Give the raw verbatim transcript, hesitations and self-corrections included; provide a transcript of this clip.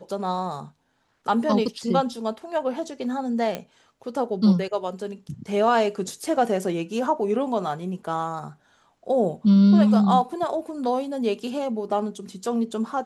없잖아. 어, 남편이 그치. 중간중간 통역을 해주긴 하는데, 그렇다고 뭐 응. 내가 완전히 대화의 그 주체가 돼서 얘기하고 이런 건 아니니까. 어, 그러니까, 아, 음, 그냥, 어, 그럼 너희는 얘기해. 뭐 나는 좀 뒷정리 좀 하,